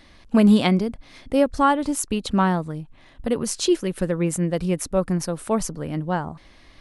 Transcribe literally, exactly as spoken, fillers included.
When he ended, they applauded his speech mildly, but it was chiefly for the reason that he had spoken so forcibly and well.